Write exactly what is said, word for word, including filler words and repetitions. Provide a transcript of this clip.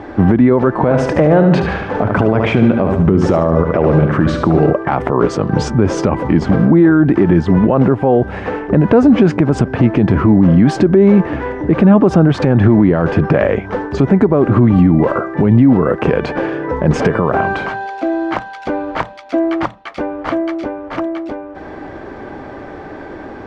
video request, and a collection of bizarre elementary school aphorisms. This stuff is weird, it is wonderful, and it doesn't just give us a peek into who we used to be, it can help us understand who we are today. So think about who you were when you were a kid, and stick around.